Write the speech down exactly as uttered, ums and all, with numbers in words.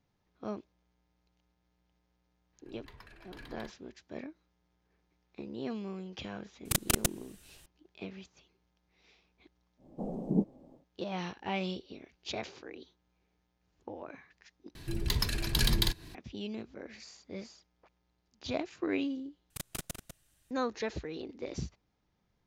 Um, yep, yep, that's much better. And you're moving cows and you're moving everything. Yeah, I hear Jeffrey for of universes. Jeffrey. No Jeffrey in this.